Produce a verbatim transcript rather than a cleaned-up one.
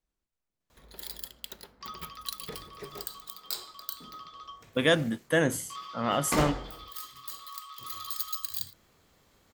بجد التنس انا اصلا.